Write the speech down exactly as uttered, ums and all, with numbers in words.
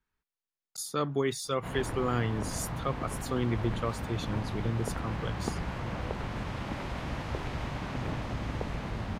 Subway surface lines stop at two individual stations within this complex.